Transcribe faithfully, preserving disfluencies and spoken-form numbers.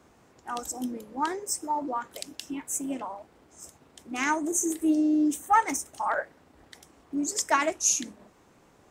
Now it's only one small block that you can't see at all. Now this is the funnest part. You just gotta chew.